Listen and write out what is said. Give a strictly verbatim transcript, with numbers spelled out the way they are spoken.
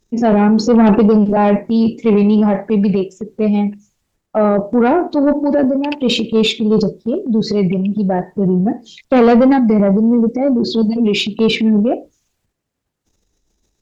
इस आराम से वहां पे गंगा आरती त्रिवेणी घाट पे भी देख सकते हैं। अ, पूरा तो वो पूरा दिन आप ऋषिकेश के लिए रखिए। दूसरे दिन की बात करी मैं, पहला दिन आप देहरादून में बिताए, दूसरा दिन ऋषिकेश में हो गया।